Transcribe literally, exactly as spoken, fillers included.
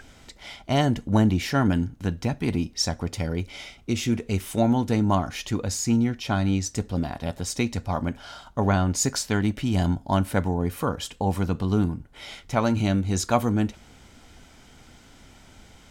And Wendy Sherman, the deputy secretary, issued a formal démarche to a senior Chinese diplomat at the State Department around six thirty p.m. on February first over the balloon, telling him his government